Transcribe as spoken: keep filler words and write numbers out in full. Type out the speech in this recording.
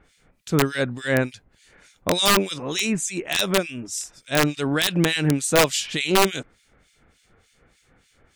to the Red Brand, along with Lacey Evans and the Red Man himself, Shane